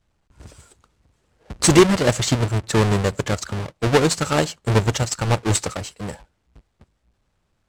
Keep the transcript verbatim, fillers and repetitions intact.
Zudem hatte er verschiedene Funktionen in der Wirtschaftskammer Oberösterreich und der Wirtschaftskammer Österreich inne.